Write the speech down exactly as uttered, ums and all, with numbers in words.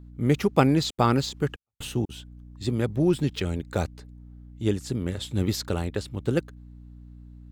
مےٚ چھ پننس پانس پیٹھ افسوس ز مےٚ بوٗز نہٕ چٲنۍ کتھ ییٚلہ ژٕ مےٚ نٔوس کلاینٹس متعلق